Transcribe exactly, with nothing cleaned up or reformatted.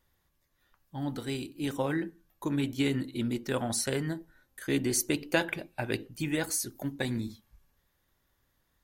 Andrée Hérold, comédienne et metteur en scène, crée des spectacles avec diverses compagnies.